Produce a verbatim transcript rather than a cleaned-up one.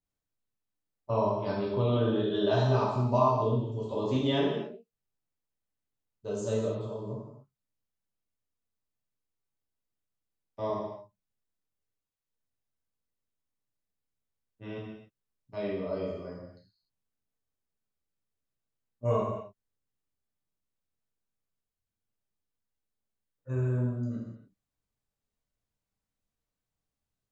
اه يعني يكونوا ال- الاهل عارفين بعض وانتوا مرتبطين يعني. ده ازاي بقى ما شاء الله؟ اه. امم. ايوه ايوه ايوه. اه. أم،